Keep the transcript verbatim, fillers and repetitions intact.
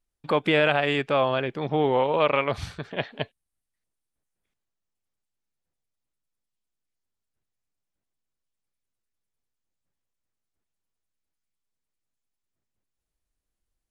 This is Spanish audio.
Cinco piedras ahí y todo, malito, un jugo, bórralo.